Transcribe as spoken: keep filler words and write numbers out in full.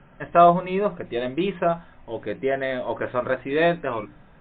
Estados Unidos, que tienen visa o que tienen o que son residentes o